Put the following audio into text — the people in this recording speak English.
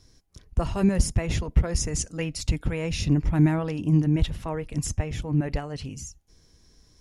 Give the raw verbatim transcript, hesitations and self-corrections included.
The homospatial process leads to creation primarily in the metaphoric and spatial modalities.